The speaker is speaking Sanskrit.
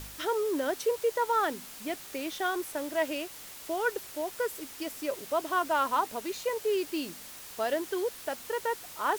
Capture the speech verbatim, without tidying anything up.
अहं न चिन्तितवान् यत् तेषां सङ्ग्रहे फोर्ड् फोकस् इत्यस्य उपभागाः भविष्यन्ति इति, परन्तु तत्र तत् आसीत्।